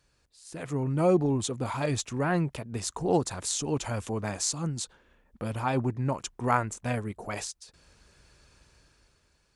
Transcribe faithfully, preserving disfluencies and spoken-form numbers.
Several nobles of the highest rank at this court have sought her for their sons, but I would not grant their request."